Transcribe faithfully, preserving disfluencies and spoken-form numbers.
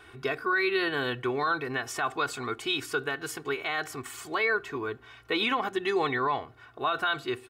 decorated and adorned in that southwestern motif, so that just simply adds some flair to it that you don't have to do on your own. A lot of times if